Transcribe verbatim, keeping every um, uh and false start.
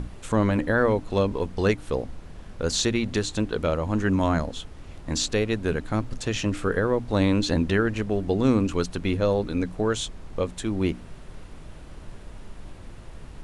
from an Aero Club of Blakeville, a city distant about one hundred miles, and stated that a competition for aeroplanes and dirigible balloons was to be held in the course of two weeks.